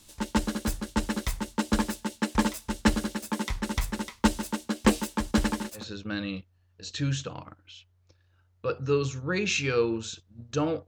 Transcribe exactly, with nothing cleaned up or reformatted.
as many as two stars. But those ratios don't